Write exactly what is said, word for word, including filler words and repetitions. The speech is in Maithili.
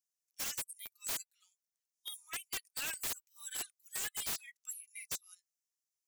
बर्दाश्त नहि कऽ सकलहुँ। ओ माटिक दागसँ भरल गुलाबी शर्ट पहिरने छल।